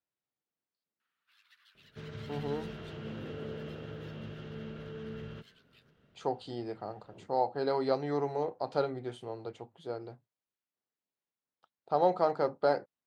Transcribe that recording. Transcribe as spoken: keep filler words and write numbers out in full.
Hı hı. Çok iyiydi kanka, çok. Hele o yanıyorumu atarım videosunu, onun da çok güzeldi. Tamam kanka ben